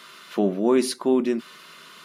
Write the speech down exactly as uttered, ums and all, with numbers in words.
For voice coding,